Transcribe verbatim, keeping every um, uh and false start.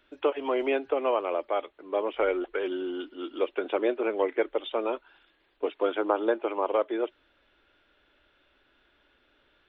Pensamiento y movimiento no van a la par. Vamos a ver, el, el, los pensamientos en cualquier persona pues pueden ser más lentos, más rápidos.